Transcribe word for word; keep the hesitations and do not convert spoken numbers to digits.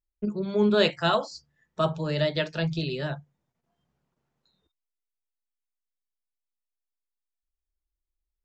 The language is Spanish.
un mundo de caos para poder hallar tranquilidad.